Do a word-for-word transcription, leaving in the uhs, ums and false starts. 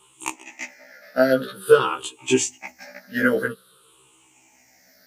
And that just, you know,